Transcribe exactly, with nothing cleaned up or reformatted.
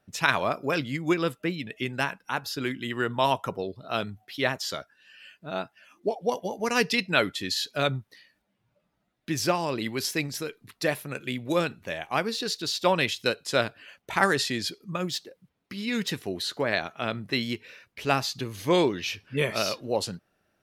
tower, well, you will have been in that absolutely remarkable um, piazza. Uh, what, what, what, what I did notice, um, bizarrely, was things that definitely weren't there. I was just astonished that uh, Paris's most beautiful square, um, the Place de Vosges, yes. uh, wasn't